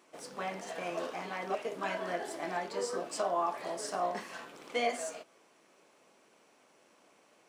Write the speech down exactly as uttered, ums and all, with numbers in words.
It's Wednesday, and I look at my lips, and I just look so awful. So this